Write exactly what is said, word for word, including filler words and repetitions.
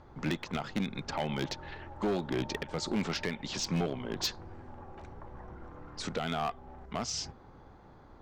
Blick nach hinten taumelt, gurgelt, etwas Unverständliches murmelt. Zu deiner... was?